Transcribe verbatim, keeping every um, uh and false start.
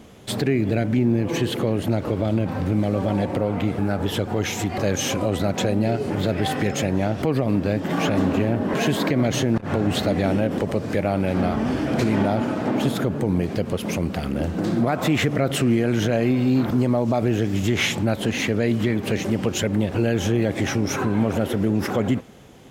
Strych, drabiny, wszystko oznakowane, wymalowane progi, na wysokości też oznaczenia, zabezpieczenia, porządek wszędzie, wszystkie maszyny poustawiane, popodpierane na klinach, wszystko pomyte, posprzątane. Łatwiej się pracuje, lżej i nie ma obawy, że gdzieś na coś się wejdzie, coś niepotrzebnie leży, jakieś usz- można sobie uszkodzić.